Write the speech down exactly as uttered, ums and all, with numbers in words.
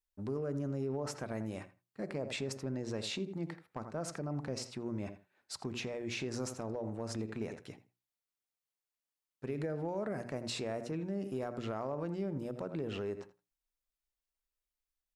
было не на его стороне, как и общественный защитник в потасканном костюме, скучающий за столом возле клетки. Приговор окончательный и обжалованию не подлежит.